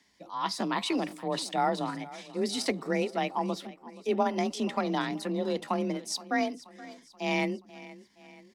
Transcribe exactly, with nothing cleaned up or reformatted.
Awesome. I actually went four stars on it. It was just a great, like, almost it won nineteen twenty-nine, so nearly a twenty-minute sprint, and